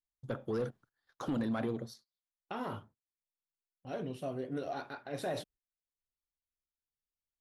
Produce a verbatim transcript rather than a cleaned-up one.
superpoder como en el Mario Bros. Ah, ay, no sabe. No, a- a- o sea,